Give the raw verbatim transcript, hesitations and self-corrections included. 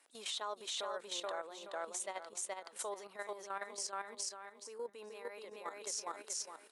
You shall be sure of me, darling, darling, he said, he said, folding her in his arms, arms, arms. We will be married and married at once.